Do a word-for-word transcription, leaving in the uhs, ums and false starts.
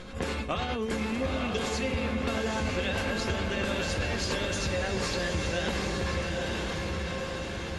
A un mundo sin palabras donde los besos se ausentan.